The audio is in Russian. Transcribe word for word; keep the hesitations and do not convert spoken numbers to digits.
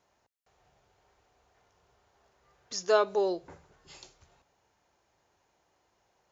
пиздабол